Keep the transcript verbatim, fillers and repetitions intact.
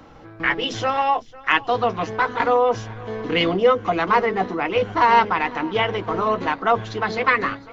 Aviso a todos los pájaros, reunión con la madre naturaleza para cambiar de color la próxima semana.